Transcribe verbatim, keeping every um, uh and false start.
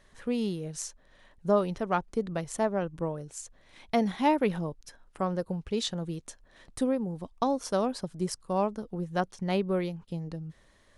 three years, though interrupted by several broils, and Henry hoped, from the completion of it, to remove all source of discord with that neighbouring kingdom.